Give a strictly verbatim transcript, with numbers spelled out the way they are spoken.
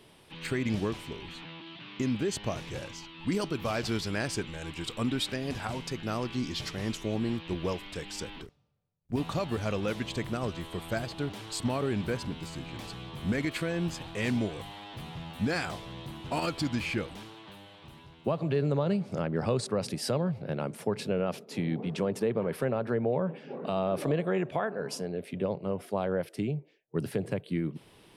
trading workflows. In this podcast, we help advisors and asset managers understand how technology is transforming the wealth tech sector. We'll cover how to leverage technology for faster, smarter investment decisions, megatrends, and more. Now, on to the show. Welcome to In the Money. I'm your host, Rusty Sommer, and I'm fortunate enough to be joined today by my friend Andre Moore uh, from Integrated Partners. And if you don't know Flyer F T, we're the fintech you